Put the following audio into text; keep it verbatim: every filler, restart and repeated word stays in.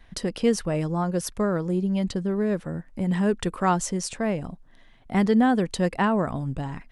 took his way along a spur leading into the river in hope to cross his trail, and another took our own back,